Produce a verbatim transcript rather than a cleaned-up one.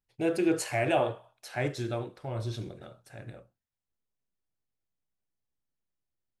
那这个材料材质当通常是什么呢？材料